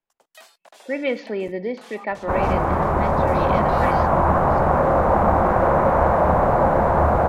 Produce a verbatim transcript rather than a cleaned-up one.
Previously, the district operated an elementary and a high school.